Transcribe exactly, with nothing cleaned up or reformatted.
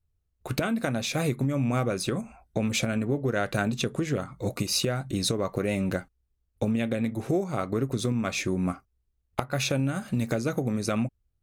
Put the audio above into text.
Kutandika na shaaha ikumi omu mwabazyo, omushana nibwo guratandikye kujwa okwisya izooba kurenga. Omuyaga niguhuha guri kuza omu mashuuma. Akashana nikaza kugumizamu